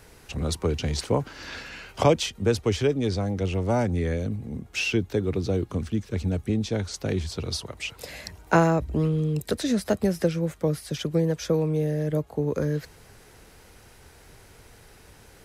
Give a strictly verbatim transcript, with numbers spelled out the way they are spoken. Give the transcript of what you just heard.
na społeczeństwo, choć bezpośrednie zaangażowanie przy tego rodzaju konfliktach i napięciach staje się coraz słabsze. A to, co się ostatnio zdarzyło w Polsce, szczególnie na przełomie roku